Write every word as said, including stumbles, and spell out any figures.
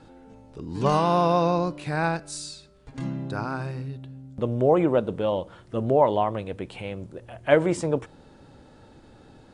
The lolcats died. The more you read the bill, the more alarming it became. Every single